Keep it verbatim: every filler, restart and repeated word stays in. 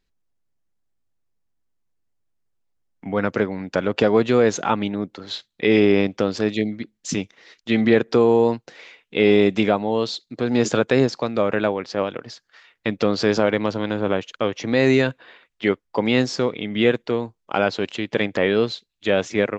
Buena pregunta. Lo que hago yo es a minutos. Eh, entonces yo, invi- sí, yo invierto, eh, digamos, pues mi estrategia es cuando abre la bolsa de valores. Entonces abre más o menos a las och- a ocho y media. Yo comienzo, invierto a las ocho y treinta y dos, ya cierro